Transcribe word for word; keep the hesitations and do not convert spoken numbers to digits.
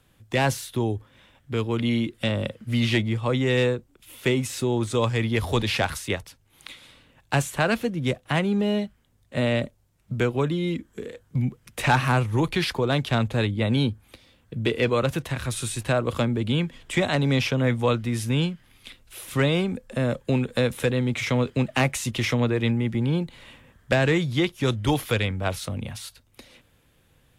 دست و به قولی ویژگی های فیس و ظاهری خود شخصیت. از طرف دیگه انیمه به قولی تحرکش کلن کمتره، یعنی به عبارت تخصصی تر بخوایم بگیم توی انیمیشن های والت دیزنی فریم، اون فریمی که شما، اون عکسی که شما دارین میبینین برای یک یا دو فریم بر ثانیه است.